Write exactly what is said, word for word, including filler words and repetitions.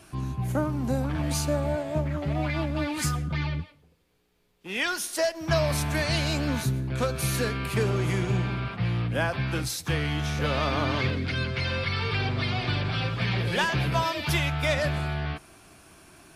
from themselves. You said no strings could secure you at the station. Platform ticket